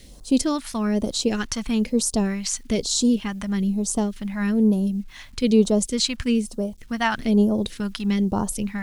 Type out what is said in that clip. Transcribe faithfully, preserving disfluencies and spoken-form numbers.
She told Flora that she ought to thank her stars that she had the money herself in her own name to do just as she pleased with, without any old fogey men bossing her.